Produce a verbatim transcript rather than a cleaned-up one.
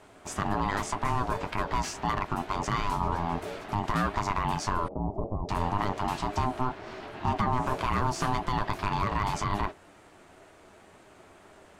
Stanno rilassando perché creo que es la recompensa de un trabajo que se realizó durante mucho tiempo, y también porque era justamente lo que quería realizar.